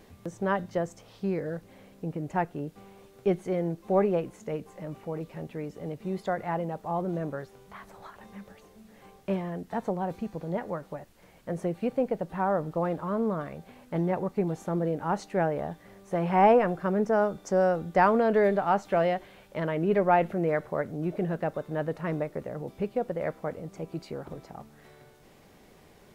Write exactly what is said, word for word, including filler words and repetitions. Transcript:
It's not just here in Kentucky, it's in forty-eight states and forty countries, and if you start adding up all the members, that's a lot of members, and that's a lot of people to network with. And so if you think of the power of going online and networking with somebody in Australia, say, hey, I'm coming to, to down under into Australia, and I need a ride from the airport, and you can hook up with another time maker there who will pick you up at the airport and take you to your hotel.